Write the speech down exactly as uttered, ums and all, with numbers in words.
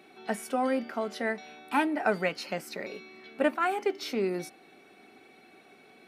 a storied culture, and a rich history. But if I had to choose,